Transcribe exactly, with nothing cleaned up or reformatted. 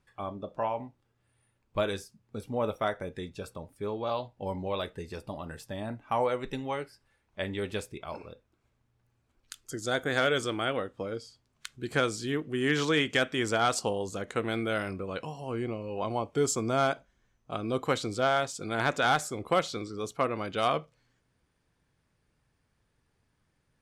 um, the problem. But it's it's more the fact that they just don't feel well, or more like they just don't understand how everything works, and you're just the outlet. It's exactly how it is in my workplace. Because you we usually get these assholes that come in there and be like, oh, you know, I want this and that. Uh, no questions asked. And I have to ask them questions because that's part of my job.